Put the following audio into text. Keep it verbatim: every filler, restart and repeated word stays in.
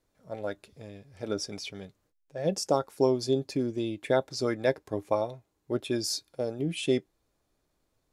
unlike a headless instrument. The headstock flows into the trapezoid neck profile, which is a new shape